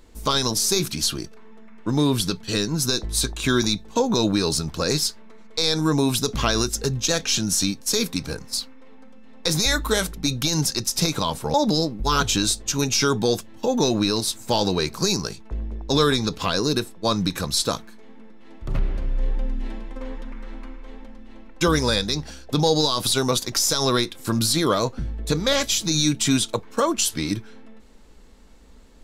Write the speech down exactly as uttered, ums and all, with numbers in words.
Final Safety Sweep removes the pins that secure the pogo wheels in place and removes the pilot's ejection seat safety pins. As the aircraft begins its takeoff roll, Mobil watches to ensure both pogo wheels fall away cleanly, alerting the pilot if one becomes stuck. During landing, the Mobil officer must accelerate from zero to match the U two's approach speed